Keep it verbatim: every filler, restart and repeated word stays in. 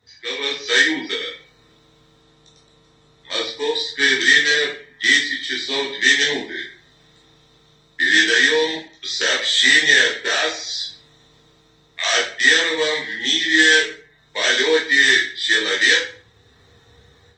Сказала Союза. Московское время десять часов две минуты. Передаем сообщение ТАСС о первом в мире полете человек